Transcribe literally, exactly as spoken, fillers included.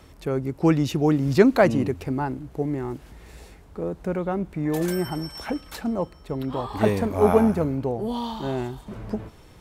저기 구월 이십오일 이전까지 음. 이렇게만 보면 그 들어간 비용이 한 팔천억 정도, 팔천억 원 정도. 와. 네. 북